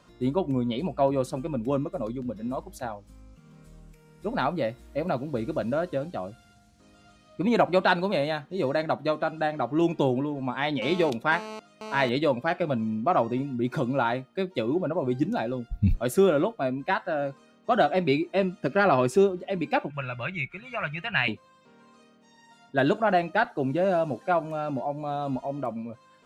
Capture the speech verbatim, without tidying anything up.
thì có một người nhảy một câu vô xong cái mình quên mất cái nội dung mình định nói khúc sau. Lúc nào cũng vậy, em lúc nào cũng bị cái bệnh đó hết trơn trời. Giống như đọc giao tranh cũng vậy nha, ví dụ đang đọc giao tranh đang đọc luôn tuồng luôn mà ai nhảy vô một phát, ai nhảy vô một phát cái mình bắt đầu thì bị khựng lại, cái chữ của mình nó bắt đầu bị dính lại luôn. Hồi xưa là lúc mà em cắt uh, có đợt em bị em thực ra là hồi xưa em bị cắt một mình là bởi vì cái lý do là như thế này, là lúc đó đang cắt cùng với một cái ông một ông một ông đồng